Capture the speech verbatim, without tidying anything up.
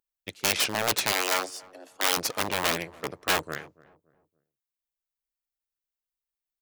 educational materials, and funds underwriting for the program.